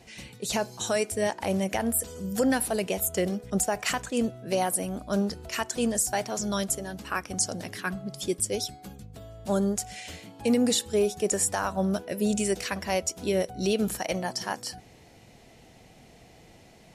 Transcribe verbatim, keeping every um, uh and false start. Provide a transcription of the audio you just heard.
Ich habe heute eine ganz wundervolle Gästin, und zwar Katrin Wersing. Und Katrin ist zweitausendneunzehn an Parkinson erkrankt mit vierzig. Und in dem Gespräch geht es darum, wie diese Krankheit ihr Leben verändert hat.